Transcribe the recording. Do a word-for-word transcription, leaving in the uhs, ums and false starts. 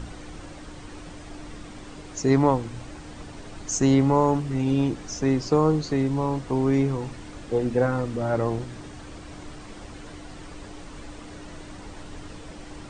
Simón, Simón, mi, sí soy Simón, tu hijo, el gran varón.